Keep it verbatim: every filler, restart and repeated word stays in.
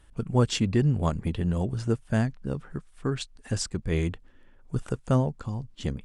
But what she didn't want me to know was the fact of her first escapade with the fellow called Jimmy.